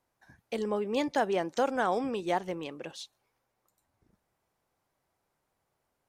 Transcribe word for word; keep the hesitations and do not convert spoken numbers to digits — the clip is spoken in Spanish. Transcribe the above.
El movimiento había en torno a un millar de miembros.